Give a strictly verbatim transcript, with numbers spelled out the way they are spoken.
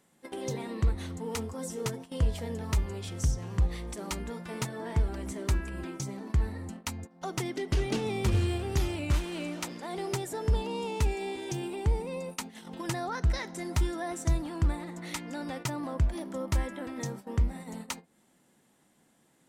Kilema, uongozi wa kichwa ndo umeshasema, taondoka na wewe utakinitema. Oh baby breathe, unaniumiza mimi. Kuna wakati nikiwaza nyuma, naona kama upepo bado unavuma.